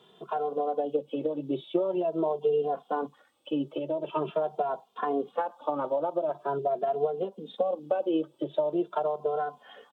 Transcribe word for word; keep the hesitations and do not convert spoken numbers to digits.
قرار دارد. اگر تعداد بسیاری از مهاجرین هستند که تعدادشان شاید به پانصد خانواده برسند و در وضعیت بسیار بد اقتصادی قرار دارند